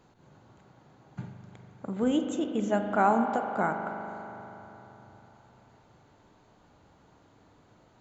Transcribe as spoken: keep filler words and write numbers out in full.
выйти из аккаунта как